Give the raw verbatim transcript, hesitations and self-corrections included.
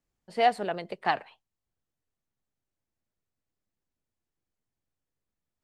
o sea, solamente carne.